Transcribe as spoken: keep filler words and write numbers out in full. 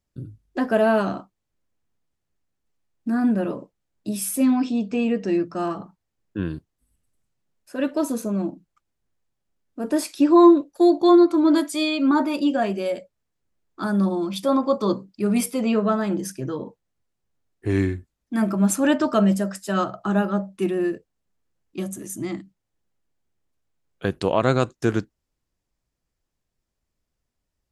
うん。だから、なんだろう、一線を引いているというか、うん。それこそその、私基本高校の友達まで以外で、あの、人のことを呼び捨てで呼ばないんですけど、へえ。なんかまあそれとかめちゃくちゃ抗ってるやつですね。えっと、抗ってるっ